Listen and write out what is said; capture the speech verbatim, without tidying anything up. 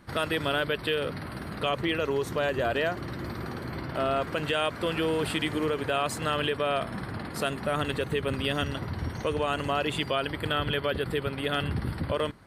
ਲੋਕਾਂ ਦੇ ਮਨਾਂ ਵਿੱਚ ਕਾਫੀ ਜਿਹੜਾ ਰੋਸ ਪਾਇਆ ਜਾ ਰਿਹਾ। ਪੰਜਾਬ ਤੋਂ ਜੋ ਸ਼੍ਰੀ ਗੁਰੂ ਰਵਿਦਾਸ ਨਾਮ ਲੇਵਾ ਸੰਗਤਾਂ ਹਨ, ਜਥੇਬੰਦੀਆਂ ਹਨ, ਭਗਵਾਨ ਮਹਾਰਿਸ਼ੀ ਵਾਲਮੀਕ ਨਾਮ ਲੇਵਾ ਜਥੇਬੰਦੀਆਂ ਹਨ ਔਰ